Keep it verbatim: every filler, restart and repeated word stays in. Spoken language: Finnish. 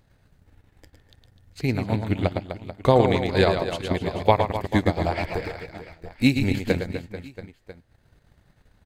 Siinä on kyllä kauniita ajatuksia, millä on varmasti hyvä lähteä. Ihmisten